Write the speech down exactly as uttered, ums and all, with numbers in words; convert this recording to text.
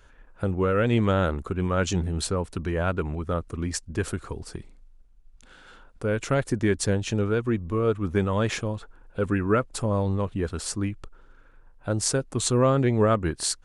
and where any man could imagine himself to be Adam without the least difficulty. They attracted the attention of every bird within eyeshot, every reptile not yet asleep, and set the surrounding rabbits